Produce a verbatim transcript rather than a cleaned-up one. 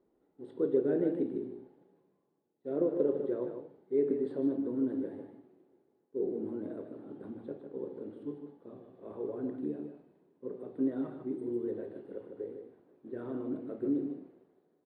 उसको जगाने के लिए चारों तरफ जाओ, एक दिशा में दो न जाए। तो उन्होंने अपना धम्मचक्र व धनसूत्र का आह्वान किया और अपने आप भी उरुवेला की तरफ गए, जहाँ उन्होंने अग्नि